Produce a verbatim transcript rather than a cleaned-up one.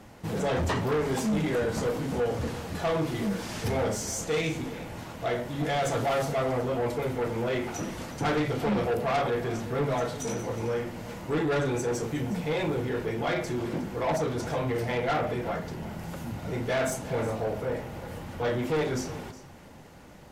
It's like to bring this here so people come here, they want to stay here. Like you ask, like why does somebody want to live on twenty-fourth and Lake? I think the point of the whole project is bring the arts to twenty-fourth and Lake, bring residents in so people can live here if they'd like to, but also just come here and hang out if they'd like to. I think that's the point of the whole thing. Like we can't just